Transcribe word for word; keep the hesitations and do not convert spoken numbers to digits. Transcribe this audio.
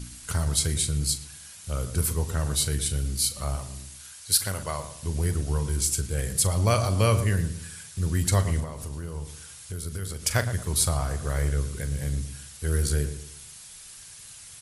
conversations, uh, difficult conversations, um, just kind of about the way the world is today. And so I love I love hearing, you know, Reed talking about the real. There's a there's a technical side, right? Of and and there is a